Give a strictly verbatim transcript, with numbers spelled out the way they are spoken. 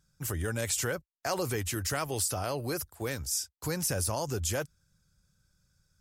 For your next trip, elevate your travel style with Quince. Quince has all the jet